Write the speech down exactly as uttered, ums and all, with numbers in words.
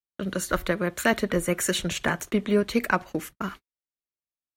und ist auf der Webseite der Sächsischen Staatsbibliothek abrufbar.